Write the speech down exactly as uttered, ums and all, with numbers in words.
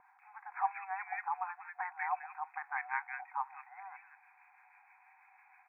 มันจะทำยังไงผมทำอะไรไม่เป็นแล้วผมทำเป็นแต่งานที่ผมทำอยู่นี่